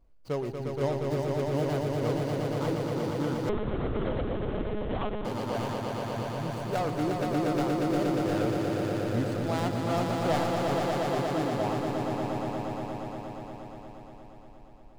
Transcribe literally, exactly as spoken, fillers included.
So if you don't, don't, don't, don't have to you splash around the track.